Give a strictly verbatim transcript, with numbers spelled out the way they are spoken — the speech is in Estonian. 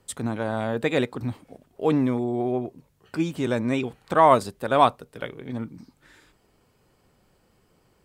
tegelikult noh, on ju kõigile neutraalsetele vaatajatele,